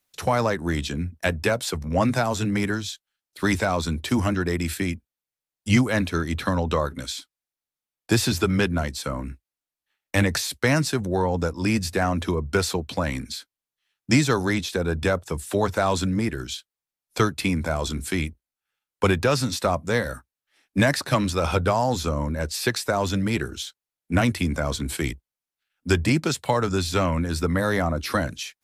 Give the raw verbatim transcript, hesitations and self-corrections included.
twilight region at depths of one thousand meters, three thousand two hundred eighty feet, you enter eternal darkness. This is the midnight zone, an expansive world that leads down to abyssal plains. These are reached at a depth of four thousand meters, thirteen thousand feet. But it doesn't stop there. Next comes the Hadal zone at six thousand meters, nineteen thousand feet. The deepest part of this zone is the Mariana Trench,